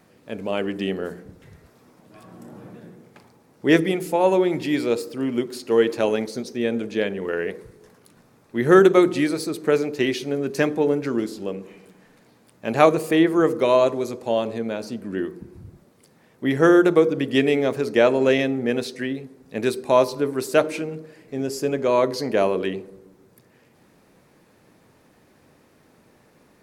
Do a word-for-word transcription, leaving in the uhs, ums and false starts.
and my Redeemer. We have been following Jesus through Luke's storytelling since the end of January. We heard about Jesus' presentation in the temple in Jerusalem and how the favor of God was upon him as he grew. We heard about the beginning of his Galilean ministry and his positive reception in the synagogues in Galilee.